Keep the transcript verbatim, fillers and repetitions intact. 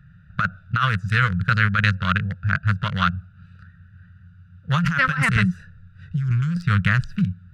but now it's zero because everybody has bought it has bought one. What happens, what happens is you lose your gas fee.